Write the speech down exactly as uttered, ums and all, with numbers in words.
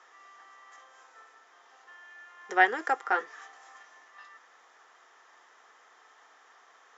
Двойной капкан.